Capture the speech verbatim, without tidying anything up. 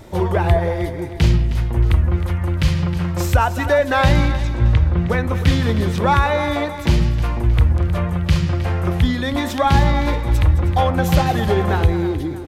Alright. Saturday night, when the feeling is right. The feeling is right on a Saturday night.